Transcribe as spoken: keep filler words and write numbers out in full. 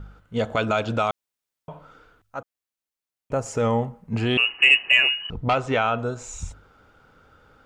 e a qualidade da água, a alimentação de baseadas